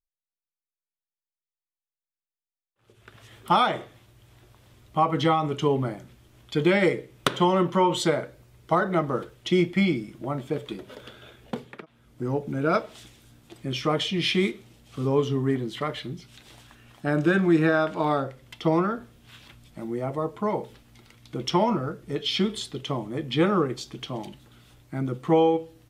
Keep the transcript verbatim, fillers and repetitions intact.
Hi, Papa John the Toolman. Today, Tool and Probe set, part number T P one fifty. We open it up, instruction sheet for those who read instructions, and then we have our toner and we have our probe. The toner, it shoots the tone, it generates the tone, and the probe